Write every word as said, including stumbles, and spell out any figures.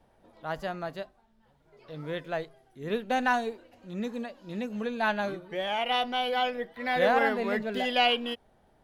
ராசாமாச்சா என் வீட்டில் இருக்குட்டா நான் நின்னுக்கு நின்னுக்கு முடியல நான் பேராமைகள் இருக்குன்னு